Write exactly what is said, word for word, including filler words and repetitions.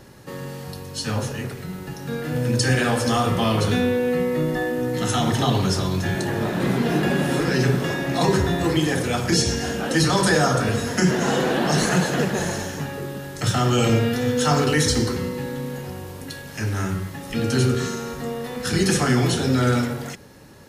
Zelf, ik. In de tweede helft na de pauze, dan gaan we knallen met z'n allen natuurlijk. Weet je, ook, ook niet echt trouwens. Het is wel theater. Dan gaan we, gaan we het licht zoeken. En uh, in de tussen... Geniet ervan jongens en... Uh,